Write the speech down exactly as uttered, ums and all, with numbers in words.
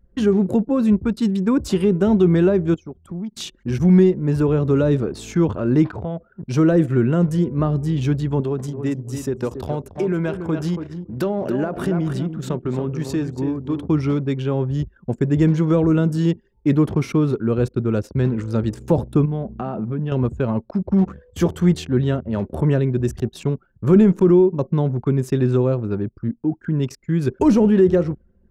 Je vous propose une petite vidéo tirée d'un de mes lives sur Twitch. Je vous mets mes horaires de live sur l'écran. Je live le lundi, mardi, jeudi, vendredi dès dix-sept heures trente et le mercredi dans l'après-midi, tout simplement, du C S G O, d'autres jeux dès que j'ai envie. On fait des game over le lundi et d'autres choses le reste de la semaine. Je vous invite fortement à venir me faire un coucou sur Twitch. Le lien est en première ligne de description. Venez me follow. Maintenant, vous connaissez les horaires, vous n'avez plus aucune excuse. Aujourd'hui, les gars, je vous